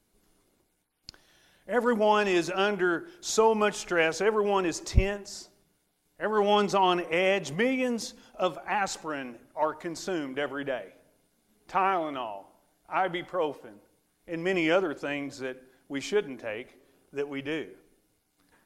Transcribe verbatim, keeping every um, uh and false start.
Everyone is under so much stress. Everyone is tense. Everyone's on edge. Millions of aspirin are consumed every day. Tylenol, ibuprofen, and many other things that we shouldn't take that we do.